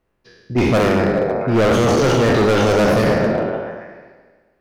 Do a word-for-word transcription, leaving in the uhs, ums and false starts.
diferent, i els nostres mètodes de defensa